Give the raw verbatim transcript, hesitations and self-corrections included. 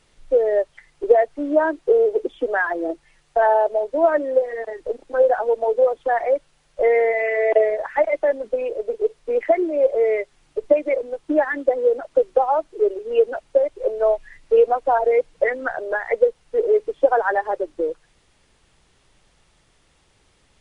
ذاتيا واجتماعيا. فموضوع الحميرة هو موضوع شائك حقيقة بيخلي السيدة انه في عندها هي نقطة ضعف، اللي هي نقطة انه هي ما صارت ام ما اجت تشتغل على هذا الدور.